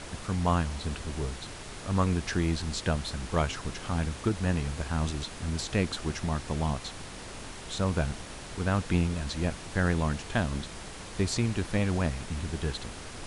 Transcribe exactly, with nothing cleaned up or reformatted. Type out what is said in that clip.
and for miles into the woods, among the trees and stumps and brush which hide a good many of the houses and the stakes which mark the lots, so that, without being as yet very large towns, they seem to fade away into the distance.